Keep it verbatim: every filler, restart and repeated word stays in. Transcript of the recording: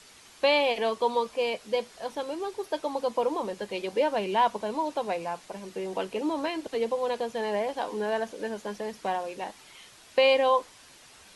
Pero como que, de, o sea, a mí me gusta como que por un momento que yo voy a bailar, porque a mí me gusta bailar, por ejemplo, y en cualquier momento yo pongo una canción de esa, una de, las, de esas canciones para bailar. Pero